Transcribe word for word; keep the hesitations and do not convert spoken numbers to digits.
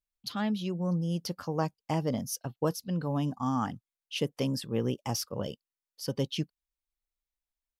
times you will need to collect evidence of what's been going on should things really escalate, so that you